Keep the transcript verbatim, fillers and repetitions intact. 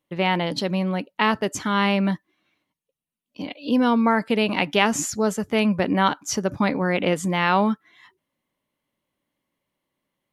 advantage. I mean, like at the time, you know, email marketing, I guess, was a thing, but not to the point where it is now.